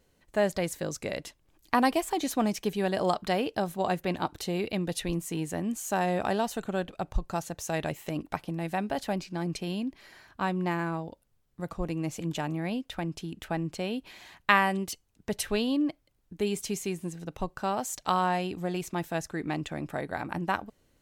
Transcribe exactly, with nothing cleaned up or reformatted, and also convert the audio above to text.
Thursdays feels good. And I guess I just wanted to give you a little update of what I've been up to in between seasons. So I last recorded a podcast episode, I think, back in November twenty nineteen. I'm now recording this in January twenty twenty. And between these two seasons of the podcast, I released my first group mentoring program. And that